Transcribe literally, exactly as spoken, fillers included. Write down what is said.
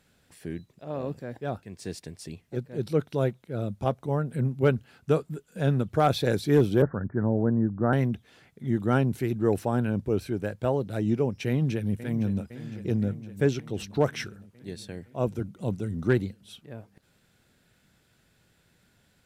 food. Oh, okay. Uh, yeah. Consistency. It, okay. it looked like uh, popcorn, and when the and the process is different. You know, when you grind you grind feed real fine and put it through that pellet die, you don't change anything change in the change in the change physical change structure. Yes, sir. Of the of the ingredients. Yeah.